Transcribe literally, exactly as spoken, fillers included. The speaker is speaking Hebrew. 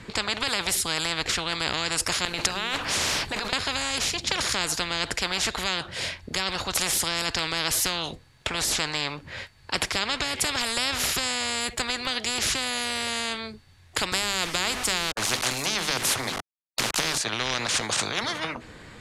תמיד בלב ישראלים וקשורים מאוד, אז ככה אני תוהה לגבי החוויה האישית שלך, זאת אומרת, כמי שכבר גר מחוץ לישראל, אתה אומר עשור פלוס שנים, עד כמה בעצם הלב אה, תמיד מרגיש אה, כמה הביתה? זה אני ועצמי, זה לא אנשים אחרים, אבל